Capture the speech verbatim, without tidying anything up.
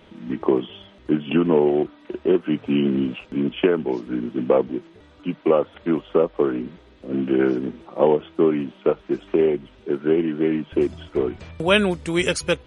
because, as you know, everything is in shambles in Zimbabwe. People are still suffering, and uh, our story is just a sad, a very, very sad story. When do we expect